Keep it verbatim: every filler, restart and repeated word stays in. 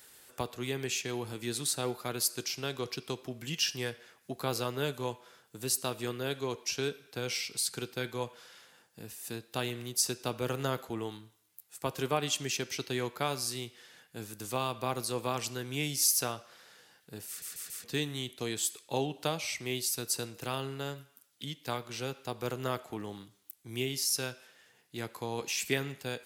wpatrujemy się w Jezusa Eucharystycznego, czy to publicznie ukazanego, wystawionego, czy też skrytego w tajemnicy tabernakulum. Wpatrywaliśmy się przy tej okazji w dwa bardzo ważne miejsca w świątyni, to jest ołtarz, miejsce centralne, i także tabernakulum, miejsce jako święte